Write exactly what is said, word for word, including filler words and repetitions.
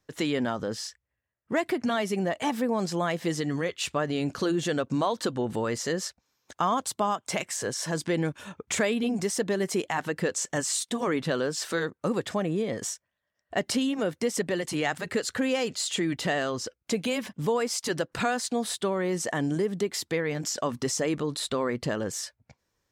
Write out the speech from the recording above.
Thea and others. Recognizing that everyone's life is enriched by the inclusion of multiple voices, ArtSpark Texas has been training disability advocates as storytellers for over twenty years. A team of disability advocates creates True Tales to give voice to the personal stories and lived experience of disabled storytellers.